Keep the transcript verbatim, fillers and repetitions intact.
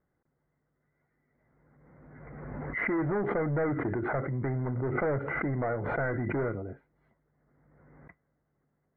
She is also noted as having been one of the first female Saudi journalists.